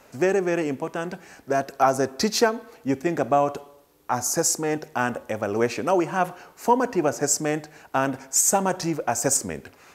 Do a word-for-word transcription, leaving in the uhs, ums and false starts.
Very, very important that as a teacher, you think about assessment and evaluation. Now we have formative assessment and summative assessment.